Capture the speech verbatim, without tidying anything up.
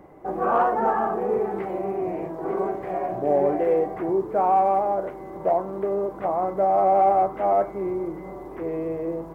বলে তুষার দণ্ড খাদা কাঠি